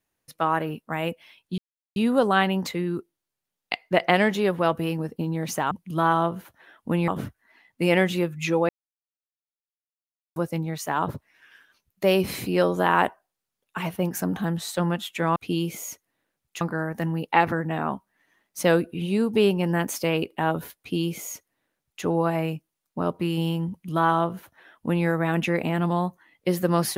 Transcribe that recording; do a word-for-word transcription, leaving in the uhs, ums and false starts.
body, right? You, you aligning to the energy of well-being within yourself, love when you're, the energy of joy within yourself. They feel that, I think, sometimes so much strong peace, stronger than we ever know. So you being in that state of peace, joy, well-being, love when you're around your animal is the most